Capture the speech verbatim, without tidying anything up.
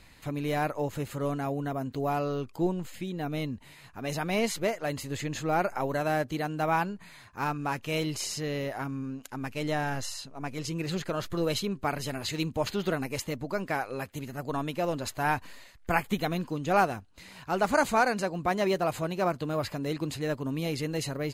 familiar o fer front a un eventual confinament. A més a més, bé, la institució insular haurà de tirar endavant amb aquells, eh, amb, amb, aquelles, amb aquells ingressos que no es produeixin per generació d'impostos durant aquesta època en què l'activitat econòmica doncs, està pràcticament congelada. Al de Far a Far ens acompanya via telefònica Bartomeu Escandell, conseller d'Economia, Hisenda i Serveis